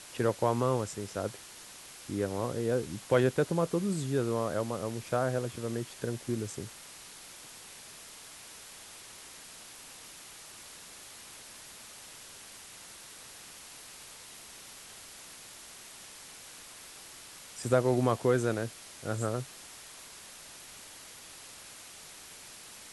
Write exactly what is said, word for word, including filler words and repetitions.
tirou com a mão, assim, sabe? E, é uma- e é- e pode até tomar todos os dias, uma- é, uma, é um chá relativamente tranquilo, assim. Se tá com alguma coisa, né? Aham.